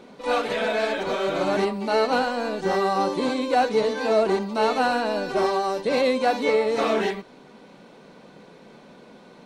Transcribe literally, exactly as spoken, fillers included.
Jolie marin, gentil Gabriel, joli marin, gentil Gabriel.